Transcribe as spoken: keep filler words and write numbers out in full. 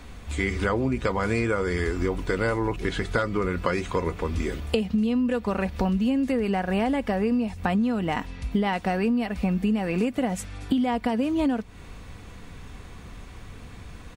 que la única manera de, de obtenerlos es estando en el país correspondiente. Es miembro correspondiente de la Real Academia Española, la Academia Argentina de Letras y la Academia Norteamericana.